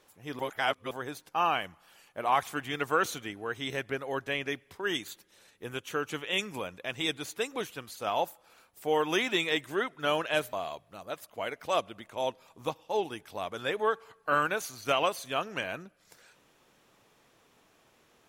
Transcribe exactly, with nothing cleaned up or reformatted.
He looked over his time at Oxford University, where he had been ordained a priest in the Church of England, and he had distinguished himself for leading a group known as the Club. Now, that's quite a club to be called the Holy Club, and they were earnest, zealous young men